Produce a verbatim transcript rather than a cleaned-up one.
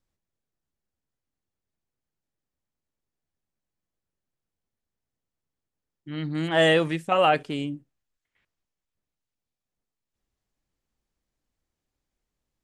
Uhum, é, eu vi falar que